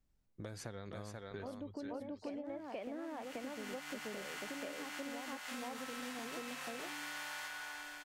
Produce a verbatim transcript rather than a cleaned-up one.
مثلا اه مثلا اه برضه كل برضه كل الناس كأنها كأنها بالظبط في في كل الناس عارفة اللعبة، كل الناس عارفة اللعبة كل حاجة.